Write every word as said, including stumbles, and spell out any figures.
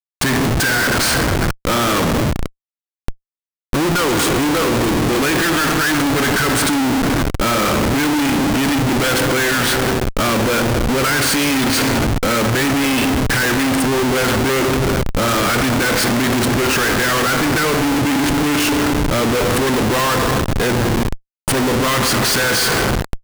tic-tacs. Um, who knows? Who knows? The, the Lakers are crazy when it comes to uh, really getting the best players. Uh, but what I see is uh, maybe Kyrie for Westbrook. Uh, I think that's the biggest push right now, and I think that would be the biggest push uh, for LeBron and for LeBron's success.